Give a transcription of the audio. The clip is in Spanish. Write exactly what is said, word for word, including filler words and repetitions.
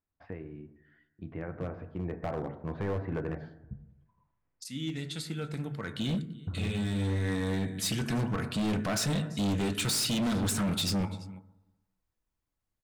y, y tener todas las skins de Star Wars. No sé vos si lo tenés. Sí, de hecho sí lo tengo por aquí. Eh, sí lo tengo por aquí el pase y de hecho sí me gusta muchísimo.